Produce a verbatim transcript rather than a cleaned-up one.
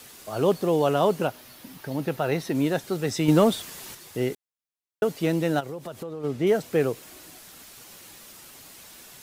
al otro o a la otra. ¿Cómo te parece? Mira, estos vecinos eh, tienden la ropa todos los días, pero